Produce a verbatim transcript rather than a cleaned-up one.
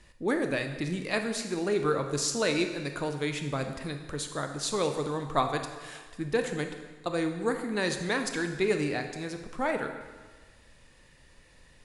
Where, then, did he ever see the labor of the slave and the cultivation by the tenant prescribed the soil for their own profit, to the detriment of a recognized master daily acting as a proprietor?